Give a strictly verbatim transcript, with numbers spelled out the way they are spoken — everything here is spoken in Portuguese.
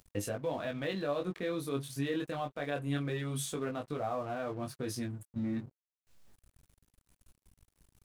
Esse é bom, é melhor do que os outros. E ele tem uma pegadinha meio sobrenatural, né? Algumas coisinhas. Hum.